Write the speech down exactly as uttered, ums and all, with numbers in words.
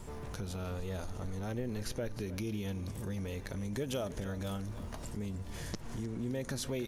Cause uh, yeah, I mean, I didn't expect the Gideon remake. I mean, good job, Paragon. I mean, you you make us wait